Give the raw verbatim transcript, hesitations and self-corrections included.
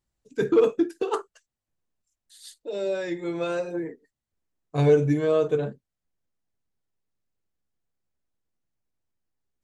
Ay, mi madre. A ver, dime otra.